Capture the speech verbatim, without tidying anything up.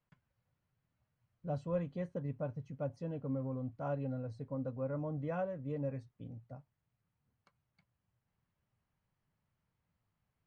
La sua richiesta di partecipazione come volontario nella seconda guerra mondiale viene respinta.